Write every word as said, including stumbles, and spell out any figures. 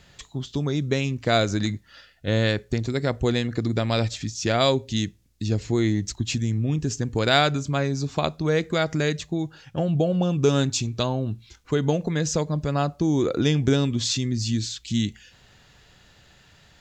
costuma ir bem em casa. Ele é, tem toda aquela polêmica do gramado artificial, que já foi discutido em muitas temporadas, mas o fato é que o Atlético é um bom mandante, então foi bom começar o campeonato lembrando os times disso, que